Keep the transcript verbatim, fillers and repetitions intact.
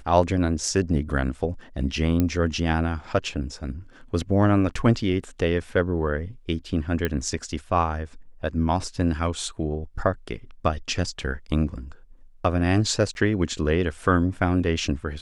Algernon Sidney Grenfell and Jane Georgiana Hutchinson, was born on the twenty-eighth day of February, eighteen sixty-five, at Mostyn House School, Parkgate, by Chester, England. Of an ancestry which laid a firm foundation for his